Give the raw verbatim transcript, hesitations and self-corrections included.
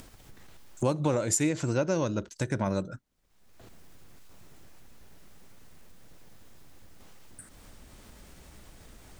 وجبة رئيسية في الغداء ولا بتتاكل مع الغداء؟